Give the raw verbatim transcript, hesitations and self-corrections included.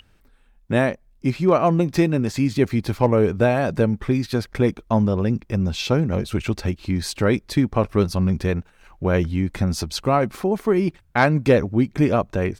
Now, if you are on LinkedIn and it's easier for you to follow there, then please just click on the link in the show notes, which will take you straight to Podfluence on LinkedIn, where you can subscribe for free and get weekly updates